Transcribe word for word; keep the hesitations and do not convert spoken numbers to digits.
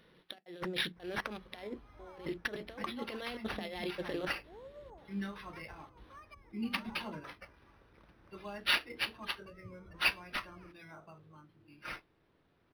para los mexicanos como tal, por el, sobre todo por el tema de los salarios de los... You know how they are. You need to be tolerant. The word spits across the living room and slides down the mirror above the mantelpiece.